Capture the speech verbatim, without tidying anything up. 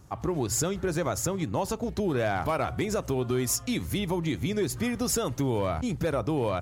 A promoção e preservação de nossa cultura. Parabéns a todos e viva o Divino Espírito Santo. Imperador